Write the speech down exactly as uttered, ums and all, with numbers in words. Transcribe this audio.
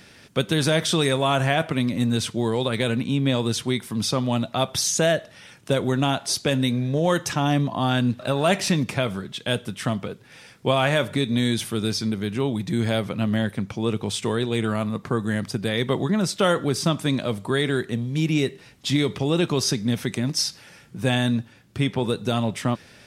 But there's actually a lot happening in this world. I got an email this week from someone upset that we're not spending more time on election coverage at the Trumpet. Well, I have good news for this individual. We do have an American political story later on in the program today, but we're going to start with something of greater immediate geopolitical significance than people that Donald Trump